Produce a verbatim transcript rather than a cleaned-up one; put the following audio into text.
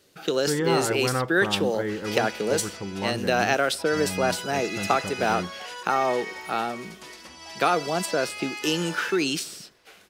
Calculus so, yeah, is a spiritual up, I, I calculus, and uh, at our service last night, we talked about days. how um, God wants us to increase